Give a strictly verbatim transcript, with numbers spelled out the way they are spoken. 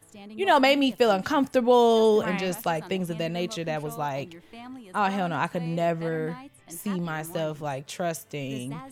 you know, made me feel uncomfortable and just like things of that nature that was like, oh, hell no, I could never see myself like trusting